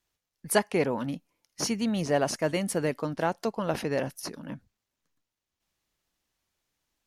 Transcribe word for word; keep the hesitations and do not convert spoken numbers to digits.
Zaccheroni si dimise alla scadenza del contratto con la federazione.